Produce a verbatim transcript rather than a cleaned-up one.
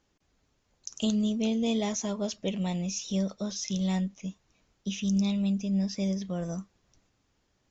El nivel de las aguas permaneció oscilante y finalmente no se desbordó.